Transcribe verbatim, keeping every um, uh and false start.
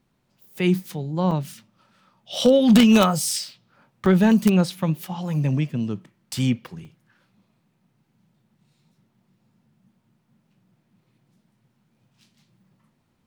faithful love, holding us, preventing us from falling, then we can look deeply.